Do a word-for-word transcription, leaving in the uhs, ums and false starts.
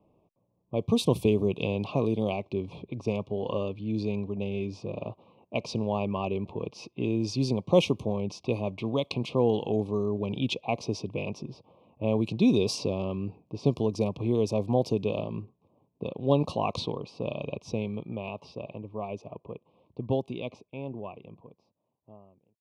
My personal favorite and highly interactive example of using René's uh, X and Y mod inputs is using a pressure point to have direct control over when each axis advances. And we can do this. Um, the simple example here is I've multed um, the one clock source, uh, that same maths uh, end of rise output, to both the X and Y inputs. Um,